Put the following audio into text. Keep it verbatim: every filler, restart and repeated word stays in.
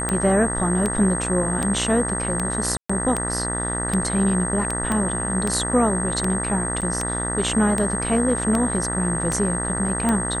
He thereupon opened the drawer and showed the Caliph a small box, containing a black powder and a scroll written in characters which neither the Caliph nor his Grand Vizier could make out.